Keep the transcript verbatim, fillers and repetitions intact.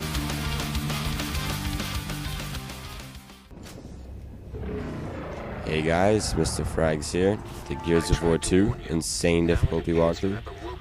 Hey guys, Mister Frags here, the Gears of War two Insane Difficulty walkthrough.